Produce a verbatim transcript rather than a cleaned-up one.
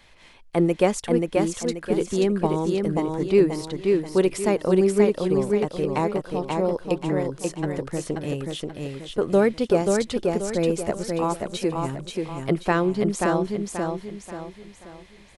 And the Guestwick yeast, could it be embalmed and then produced, would excite only ridicule at the agricultural ignorance of the present age. But Lord de Guest took the praise that was offered to him, and found himself